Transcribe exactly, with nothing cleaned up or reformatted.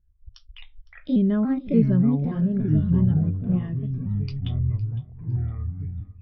ina wateezamu itaano niza bana makumyabiri.